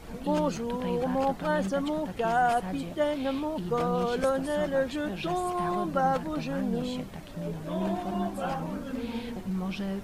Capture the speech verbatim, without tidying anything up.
Bonjour mon prince, mon capitaine, mon colonel, je tombe à vos genoux.